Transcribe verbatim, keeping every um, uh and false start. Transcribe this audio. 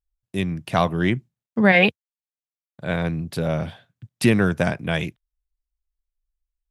in Calgary. Right. And uh, dinner that night.